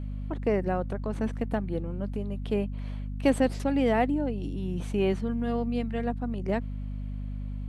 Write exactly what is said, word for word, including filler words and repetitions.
porque la otra cosa es que también uno tiene que, que ser solidario y, y si es un nuevo miembro de la familia,